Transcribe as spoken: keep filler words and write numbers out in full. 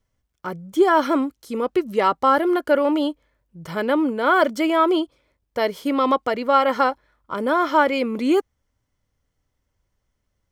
अद्य अहं किमपि व्यापारं न करोमि, धनं न अर्जयामि, तर्हि मम परिवारः अनाहारे म्रियते।